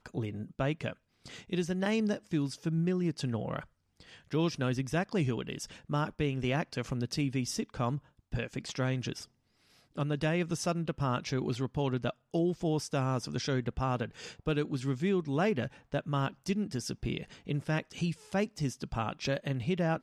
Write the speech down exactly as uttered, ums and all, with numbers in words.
Lynn Baker. It is a name that feels familiar to Nora. George knows exactly who it is, Mark being the actor from the T V sitcom Perfect Strangers. On the day of the sudden departure, it was reported that all four stars of the show departed, but it was revealed later that Mark didn't disappear. In fact, he faked his departure and hid out